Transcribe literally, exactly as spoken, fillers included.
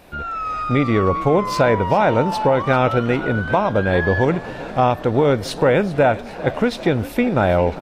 Media reports say the violence broke out in the Imbaba neighbourhood after word spread that a Christian female